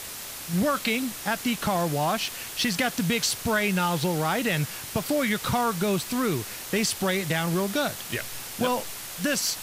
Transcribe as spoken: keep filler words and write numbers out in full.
working at the car wash. She's got the big spray nozzle, right? And before your car goes through, they spray it down real good. Yeah. Well, yep. This